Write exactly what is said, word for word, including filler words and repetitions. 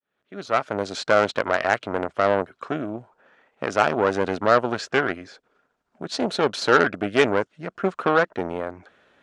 He was often as astonished at my acumen in following a clue as I was at his marvelous theories, which seemed so absurd to begin with, yet proved correct in the end.